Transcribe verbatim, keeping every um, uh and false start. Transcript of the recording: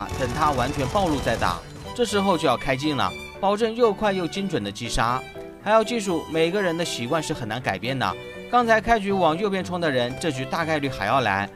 等它完全暴露再打。这时候就要开镜了，保证又快又精准的击杀。还要记住，每个人的习惯是很难改变的。刚才开局往右边冲的人，这局大概率还要来。